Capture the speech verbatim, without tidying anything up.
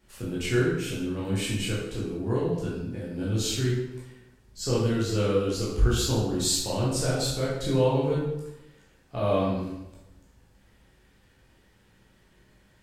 for the church and the relationship to the world and, and ministry. So there's a, there's a personal response aspect to all of it. Um,